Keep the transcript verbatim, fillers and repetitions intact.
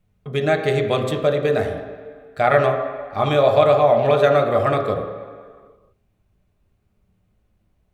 ବିନା କେହି ବଞ୍ଚିପାରିବେ ନାହିଁ, କାରଣ ଆମେ ଅହରହ ଅମ୍ଳଜାନ ଗ୍ରହଣ କରୁ ।